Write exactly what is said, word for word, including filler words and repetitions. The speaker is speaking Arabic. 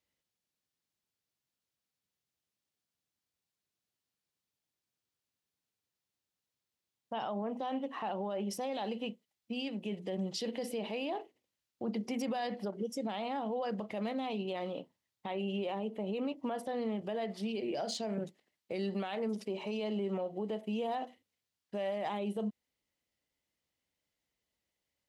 لا، هو انت عندك حق، هو يسهل عليكي كتير جدا شركة سياحية، وتبتدي بقى تظبطي معاها. هو يبقى كمان هي يعني هي هيفهمك مثلا ان البلد دي ايه اشهر المعالم السياحية اللي موجودة فيها، فهيظبط